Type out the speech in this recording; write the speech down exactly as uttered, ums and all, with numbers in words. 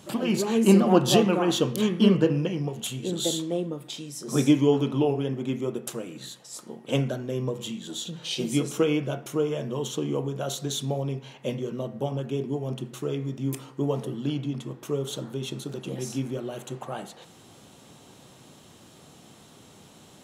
place in our generation. Mm-hmm. In the name of Jesus. In the name of Jesus. We give you all the glory and we give you all the praise. Yes, Lord. In the name of Jesus. Jesus. If you pray that prayer and also you're with us this morning and you're not born again, we want to pray with you. We want to lead you into a prayer of salvation so that you yes. may give your life to Christ.